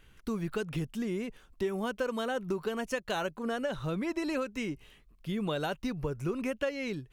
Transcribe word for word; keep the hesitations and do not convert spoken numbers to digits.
तू विकत घेतली तेव्हा तर मला दुकानाच्या कारकूनानं हमी दिली होती की मला ती बदलून घेता येईल.